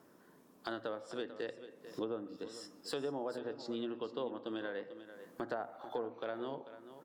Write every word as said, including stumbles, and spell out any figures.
あなたはすべてご存知です。それでも私たちに祈ることを求められ、また心からの